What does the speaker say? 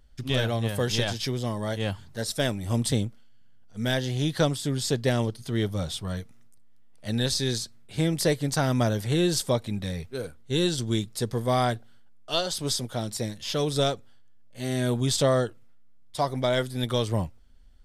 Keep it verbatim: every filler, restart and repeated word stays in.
You played yeah, on the yeah, first yeah. shift that you was on, right? Yeah. That's family, home team. Imagine he comes through to sit down with the three of us, right? And this is him taking time out of his fucking day, yeah. his week, to provide us with some content, shows up, and we start talking about everything that goes wrong.